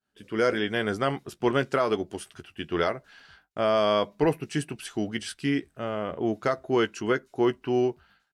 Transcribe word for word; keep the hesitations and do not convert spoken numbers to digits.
титуляр или не, не знам. Според мен трябва да го пуснат като титуляр. А, просто чисто психологически а, Лукако е човек, който